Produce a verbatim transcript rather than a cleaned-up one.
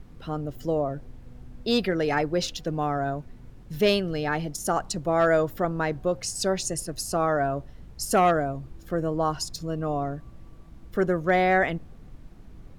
upon the floor. Eagerly I wished the morrow. Vainly I had sought to borrow from my book surcease of sorrow, sorrow for the lost Lenore, for the rare and